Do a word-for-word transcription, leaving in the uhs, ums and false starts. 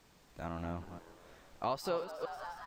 I don't know. Also,